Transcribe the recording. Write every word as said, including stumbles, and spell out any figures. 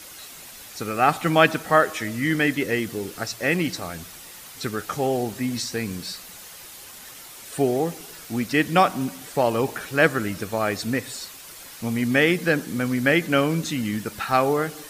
so that after my departure you may be able at any time to recall these things. For we did not follow cleverly devised myths when we made them when we made known to you the power